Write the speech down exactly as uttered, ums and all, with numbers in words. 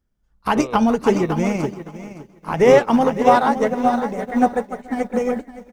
అది అమలు చేయడమే. అదే అమలు ద్వారా జగన్మోహన్ రెడ్డి ఎక్కడ ప్రతిపక్ష నాయకుడు అయ్యాడు?